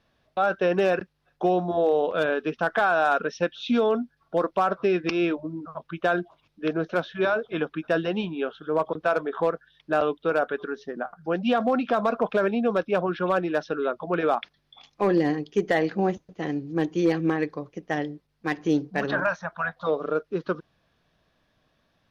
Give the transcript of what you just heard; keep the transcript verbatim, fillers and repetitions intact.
va a tener como eh, destacada recepción por parte de un hospital de nuestra ciudad, el Hospital de Niños. Lo va a contar mejor la doctora Petrucela. Buen día, Mónica. Marcos Clavelino, Matías Bongiovanni la saludan. ¿Cómo le va? Hola, ¿qué tal? ¿Cómo están? Matías, Marcos, ¿qué tal? Martín, perdón. Muchas gracias por esto, esto